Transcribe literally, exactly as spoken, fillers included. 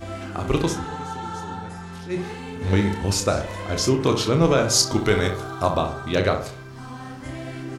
A proto tři moji hosté, ať jsou to členové skupiny Abba Yaga.